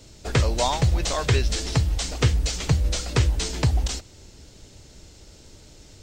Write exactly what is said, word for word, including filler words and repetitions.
along with our business.